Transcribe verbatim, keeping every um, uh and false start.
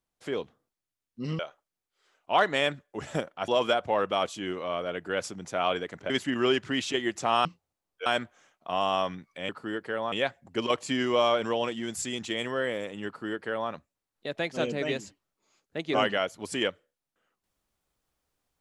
field. Mm-hmm. Yeah. All right, man. I love that part about you, uh, that aggressive mentality, that competitive. We really appreciate your time um, and your career at Carolina. Yeah, good luck to uh, enrolling at U N C in January and your career at Carolina. Yeah, thanks, Octavius. Thank you. Thank you. All right, guys. We'll see you.